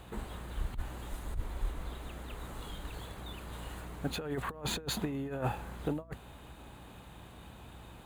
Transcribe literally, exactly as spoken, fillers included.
That's how you process the uh, the knock.